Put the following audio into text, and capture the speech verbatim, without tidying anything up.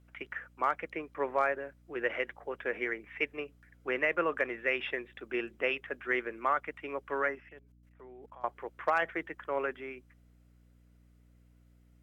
marketing provider with a headquarters here in Sydney. We enable organizations to build data-driven marketing operations through our proprietary technology